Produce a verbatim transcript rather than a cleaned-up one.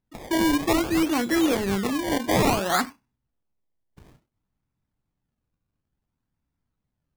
从地上真有我的墓报啊！